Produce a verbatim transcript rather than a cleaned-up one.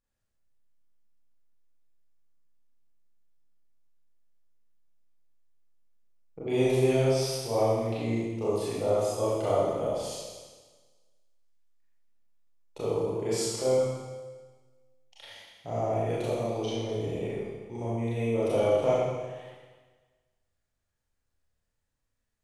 वेद व्यास, वाल्मीकि, तुलसीदास और कालिदास। तो इसका, हाँ ये तो ना मुझे मेरी मम्मी ने ही बताया था।